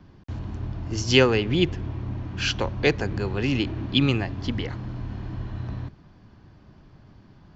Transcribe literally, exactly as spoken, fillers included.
Сделай вид, что это говорили именно тебе.